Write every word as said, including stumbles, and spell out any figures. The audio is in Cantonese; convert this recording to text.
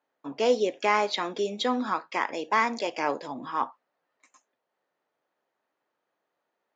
同基業街創建中學隔離班嘅舊同學